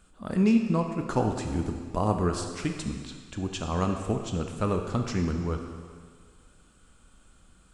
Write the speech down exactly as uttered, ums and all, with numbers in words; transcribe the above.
I need not recall to you the barbarous treatment to which our unfortunate fellow countrymen were